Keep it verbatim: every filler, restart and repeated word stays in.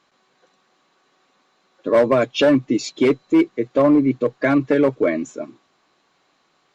Trova accenti schietti e toni di toccante eloquenza.